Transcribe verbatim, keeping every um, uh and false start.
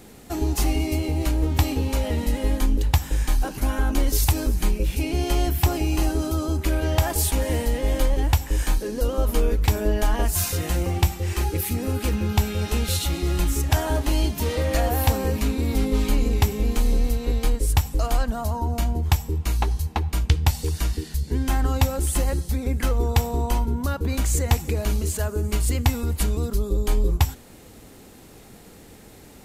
Until the end, I promise to be here for you, girl, I swear. Lover, girl, I say, if you give me this chance, I'll be there for you. Oh no, Nano yo se Pedro, my pink set girl, me sabe me se beautiful.